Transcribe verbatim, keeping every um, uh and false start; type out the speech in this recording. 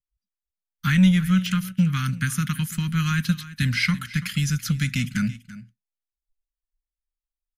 Einige Wirtschaften waren besser darauf vorbereitet, dem Schock der Krise zu begegnen.